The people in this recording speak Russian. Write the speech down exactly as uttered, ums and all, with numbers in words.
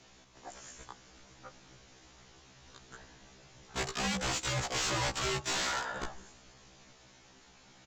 Открой доставку салфеток.